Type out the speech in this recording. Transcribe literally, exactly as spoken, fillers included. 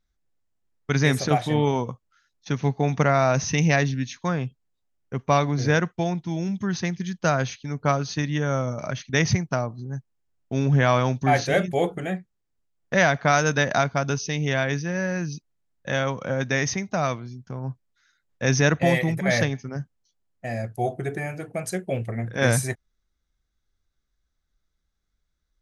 Por exemplo, Essa se eu taxa. for, se eu for comprar cem reais de Bitcoin, eu pago Hum. zero vírgula um por cento de taxa, que no caso seria, acho que dez centavos, né? Um real é um por Ah, então é cento. pouco, né? É, a cada, de- a cada cem reais é, é, é dez centavos. Então, é zero vírgula É, um então por é, cento, né? é pouco dependendo do quanto você compra, né? Porque se É. você